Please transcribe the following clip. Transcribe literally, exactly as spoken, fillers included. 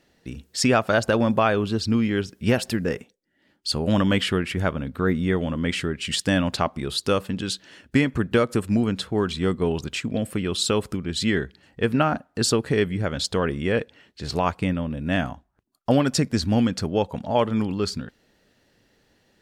See how fast that went by? It was just New Year's yesterday. So I want to make sure that you're having a great year. I want to make sure that you stand on top of your stuff and just being productive, moving towards your goals that you want for yourself through this year. If not, it's okay if you haven't started yet. Just lock in on it now. I want to take this moment to welcome all the new listeners.